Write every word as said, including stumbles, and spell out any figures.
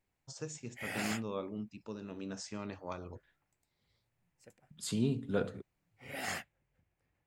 No sé si está teniendo algún tipo de nominaciones o algo. Sepa. Sí, lo-